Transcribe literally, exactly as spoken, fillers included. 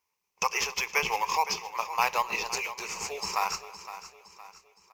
Dat is natuurlijk best wel een gat. Maar, maar dan is natuurlijk de vervolgvraag...